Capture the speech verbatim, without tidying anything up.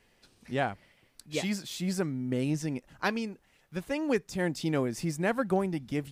Yeah. yeah. She's she's amazing. I mean, the thing with Tarantino is he's never going to give